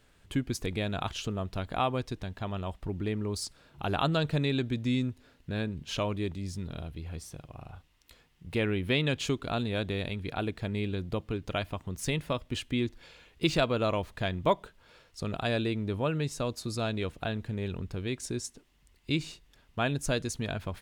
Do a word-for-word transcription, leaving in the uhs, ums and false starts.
Typ ist, der gerne acht Stunden am Tag arbeitet, dann kann man auch problemlos alle anderen Kanäle bedienen. Ne? Schau dir diesen, äh, wie heißt der, oh, Gary Vaynerchuk an, ja, der irgendwie alle Kanäle doppelt, dreifach und zehnfach bespielt. Ich habe darauf keinen Bock, so eine eierlegende Wollmilchsau zu sein, die auf allen Kanälen unterwegs ist. Ich, meine Zeit ist mir einfach